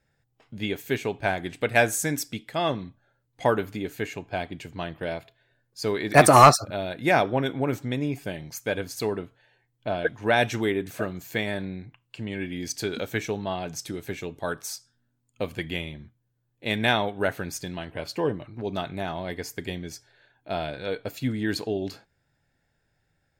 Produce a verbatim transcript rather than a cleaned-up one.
the official package, but has since become part of the official package of Minecraft. So it, that's it's, awesome. Uh, yeah, one one of many things that have sort of uh, graduated from fan communities to official mods to official parts of the game, and now referenced in Minecraft Story Mode. Well, not now. I guess the game is uh, a, a few years old.